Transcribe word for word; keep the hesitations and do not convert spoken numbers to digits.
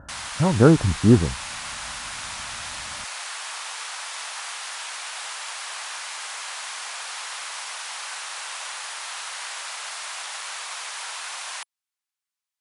How very confusing.